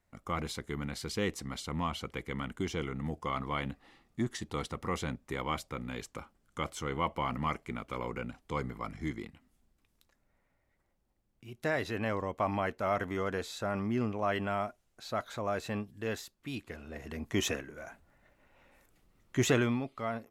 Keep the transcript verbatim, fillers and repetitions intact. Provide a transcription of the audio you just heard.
kaksikymmentäseitsemän maassa tekemän kyselyn mukaan vain yksitoista prosenttia vastanneista katsoi vapaan markkinatalouden toimivan hyvin. Itäisen Euroopan maita arvioidessaan Milne lainaa saksalaisen Der Spiegel-lehden kyselyä. Kyselyn mukaan